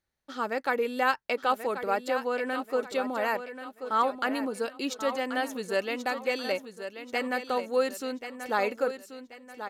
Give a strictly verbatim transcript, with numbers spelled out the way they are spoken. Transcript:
हांवें काडिल्ल्या एका फोटवाचें वर्णन करचें म्हळ्यार हांव आनी म्हजो इश्ट जेन्ना स्विर्झलँडाक गेल्ले तेन्ना तो वयर सून स्लायड कर